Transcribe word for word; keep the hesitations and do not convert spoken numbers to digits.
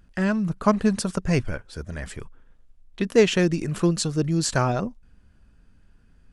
"And the contents of the paper," said the nephew. "Did they show the influence of the new style?"